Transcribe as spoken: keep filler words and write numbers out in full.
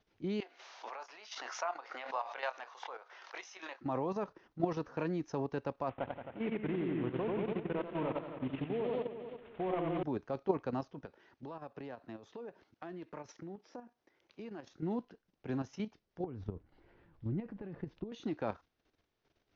и в различных самых неблагоприятных условиях. При сильных морозах может храниться вот эта паста, и при высоких температурах ничего спором не будет. Как только наступят благоприятные условия, они проснутся и начнут приносить пользу. В некоторых источниках